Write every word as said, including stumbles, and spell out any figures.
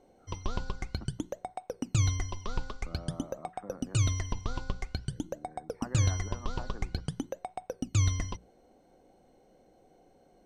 الحاجة يعني لا نصيحة